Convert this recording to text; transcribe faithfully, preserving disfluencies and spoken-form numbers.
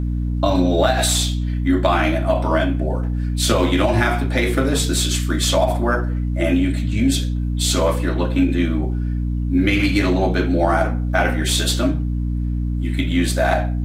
unless you're buying an upper end board. So you don't have to pay for this. This is free software and you could use it. So if you're looking to maybe get a little bit more out of, out of your system, you could use that.